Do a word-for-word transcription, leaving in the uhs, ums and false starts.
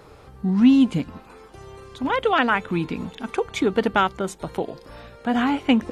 Reading. So why do I like reading? I've talked to you a bit about this before, but I think